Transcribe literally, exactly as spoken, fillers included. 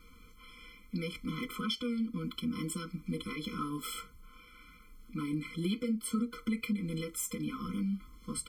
Ich möchte mich heute vorstellen und gemeinsam mit euch auf mein Leben zurückblicken in den letzten Jahren, was